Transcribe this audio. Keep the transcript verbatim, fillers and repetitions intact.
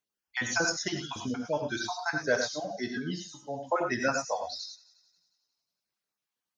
Elles s'inscrivent dans une forme de centralisation et de mise sous contrôle des instances.